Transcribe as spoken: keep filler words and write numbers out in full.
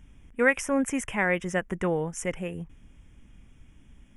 "Your Excellency's carriage is at the door," said he.